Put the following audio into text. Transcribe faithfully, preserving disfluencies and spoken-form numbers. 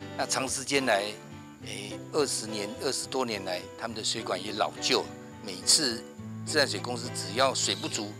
那长时间来，诶，二十年、二十多年来，他们的水管也老旧，每次自来水公司只要水不足，